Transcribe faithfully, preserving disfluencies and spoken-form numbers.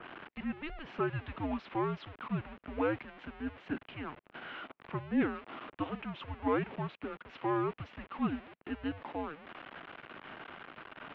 We then decided to go as far as we could with the wagons and then set camp. From there, the hunters would ride horseback as far up as they could, and then climb.